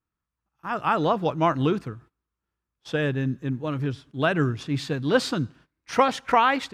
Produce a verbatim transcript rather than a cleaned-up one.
I, I love what Martin Luther said in, in one of his letters. He said, listen, trust Christ